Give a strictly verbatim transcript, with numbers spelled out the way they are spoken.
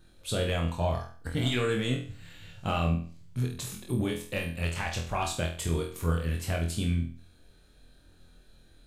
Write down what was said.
upside down car. You know what I mean? Um, with and, and attach a prospect to it for and to have a team